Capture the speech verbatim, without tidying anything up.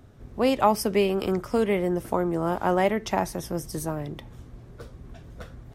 Weight also being included in the formula, a lighter chassis was designed.